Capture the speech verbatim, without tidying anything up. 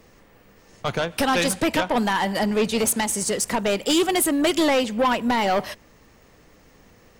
Okay. Can I Stephen? just pick yeah. up on that and, and read you this message that's come in? Even as a middle-aged white male,